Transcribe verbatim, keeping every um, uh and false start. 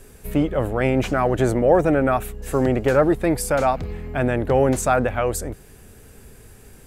feet of range now, which is more than enough for me to get everything set up and then go inside the house and